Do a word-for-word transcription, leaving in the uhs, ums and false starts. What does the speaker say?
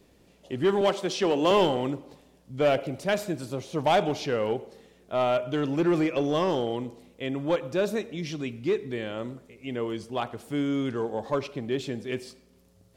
If you ever watch the show Alone, the contestants, it's a survival show. Uh, they're literally alone, and what doesn't usually get them, you know, is lack of food or, or harsh conditions. It's